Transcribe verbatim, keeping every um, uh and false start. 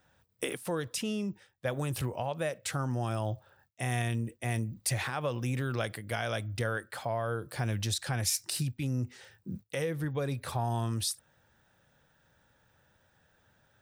For a team that went through all that turmoil and and to have a leader like a guy like Derek Carr kind of just kind of keeping everybody calm.